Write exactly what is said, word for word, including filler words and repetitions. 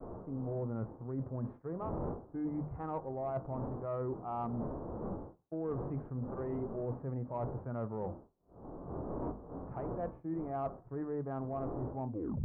nothing more than a three-point streamer who you cannot rely upon to go um, four of six from three or seventy-five percent overall. Take that shooting out, three rebound, one assist, one ball.